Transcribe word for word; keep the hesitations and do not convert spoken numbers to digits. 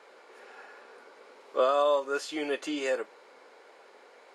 Well, this Unity had a